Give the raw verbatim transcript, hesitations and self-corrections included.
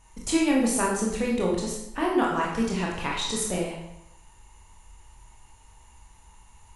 With two younger sons and three daughters, I am not likely to have cash to spare.